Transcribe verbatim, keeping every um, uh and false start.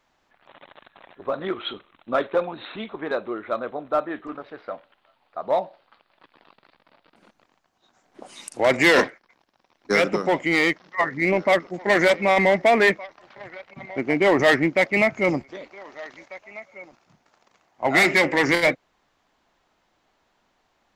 Vanilson, nós temos cinco vereadores já, nós vamos dar abertura na sessão, tá bom? Valdir, espera um pouquinho aí que o Jorginho não tá com o projeto na mão para ler. Entendeu? O Jorginho tá aqui na Câmara. Entendeu? O Jorginho tá aqui na Câmara. Alguém ah, tem um projeto?